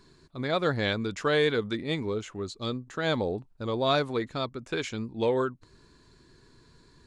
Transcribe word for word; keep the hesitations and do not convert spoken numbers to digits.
On the other hand, the trade of the English was untrammeled, and a lively competition lowered